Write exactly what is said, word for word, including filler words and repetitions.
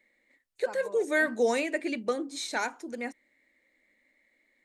Que eu Tá tava com bom. vergonha daquele bando de chato da minha